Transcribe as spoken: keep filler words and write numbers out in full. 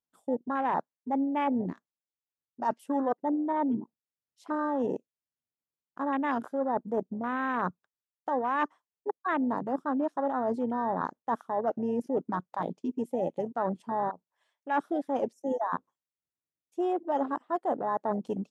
คลุกมาแบบแน่น ๆ น่ะ แบบชูรสแน่น ๆ ใช่ อันนั้นน่ะคือแบบเด็ดมาก แต่ว่าทุกอันน่ะ ด้วยความที่เขาเป็นออริจินัลอะ แต่เขาแบบมีสูตรหมักไก่ที่พิเศษ ซึ่งตองชอบ แล้วคือ เค เอฟ ซี อะ ที่เวลา ถ้าเกิดเวลาตองกิน